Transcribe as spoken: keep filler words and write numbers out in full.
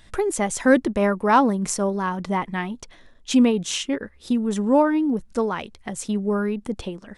Princess heard the bear growling so loud that night, she made sure he was roaring with delight as he worried the tailor.